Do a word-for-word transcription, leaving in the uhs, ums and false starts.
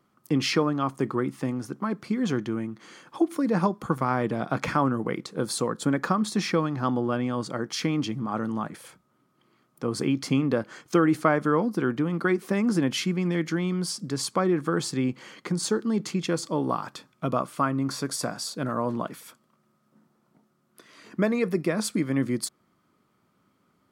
in showing off the great things that my peers are doing, hopefully to help provide a, a counterweight of sorts when it comes to showing how millennials are changing modern life. Those eighteen to thirty-five-year-olds that are doing great things and achieving their dreams despite adversity can certainly teach us a lot about finding success in our own life. Many of the guests we've interviewed